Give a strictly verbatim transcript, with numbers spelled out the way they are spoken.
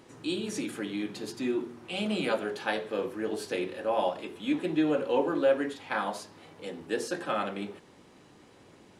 easy for you to do any other type of real estate at all. If you can do an over-leveraged house in this economy,